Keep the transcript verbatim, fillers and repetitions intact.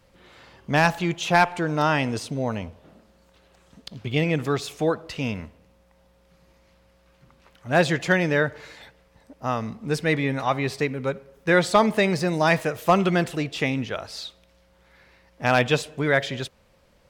Matthew chapter nine this morning, beginning in verse fourteen. And as you're turning there, um, this may be an obvious statement, but there are some things in life that fundamentally change us. And I just, we were actually just